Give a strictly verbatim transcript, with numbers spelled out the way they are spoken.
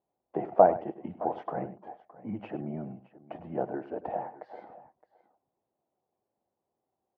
They fight at equal strength, each immune to the other's attacks.